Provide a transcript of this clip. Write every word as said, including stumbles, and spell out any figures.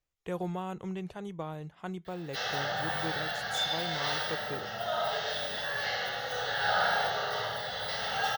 Der Roman um den Kannibalen Hannibal Lecter wurde bereits zweimal verfilmt.